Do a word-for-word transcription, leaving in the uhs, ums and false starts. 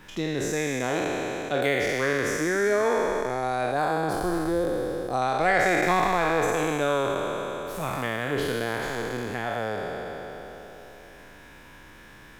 in the same night against Rey Mysterio. Uh, that one was pretty good. Uh, but I gotta say, top of my list, even though, fuck man, I wish the match didn't have a